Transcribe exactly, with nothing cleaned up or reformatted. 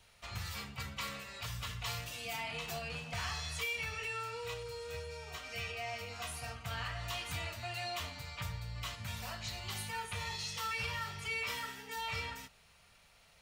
Я его и так терплю, да я его сама не терплю. Как же не сказать, что я тебя знаю?